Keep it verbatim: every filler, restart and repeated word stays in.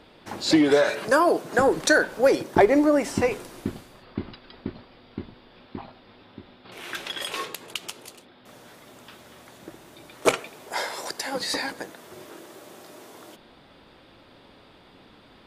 See you there. No, no, Dirk, wait. I didn't really say... What the hell just happened?